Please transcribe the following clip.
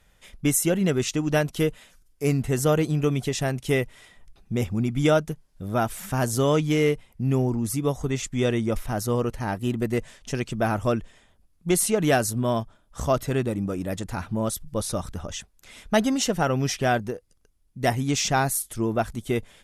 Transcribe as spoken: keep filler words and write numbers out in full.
بسیاری نوشته بودند که انتظار این رو میکشند که مهمونی بیاد و فضای نوروزی با خودش بیاره یا فضا رو تغییر بده، چرا که به هر حال بسیاری از ما خاطره داریم با ایرج طهماسب با ساخته هاش. مگه میشه فراموش کرد دهه شصت رو وقتی که